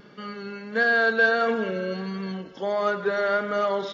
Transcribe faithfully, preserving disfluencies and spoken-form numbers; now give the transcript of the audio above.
لَهُمْ قَدَمَ